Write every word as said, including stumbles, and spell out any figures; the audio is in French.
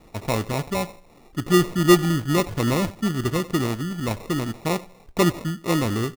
afin qu'en place, tu peux aussi l'obliger autrement si voudrait que l'on vive la semaine trente comme si on allait